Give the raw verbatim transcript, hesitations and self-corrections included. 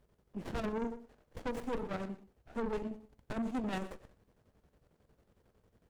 i hawl, rhodd hirwain, hywyn, anhunedd,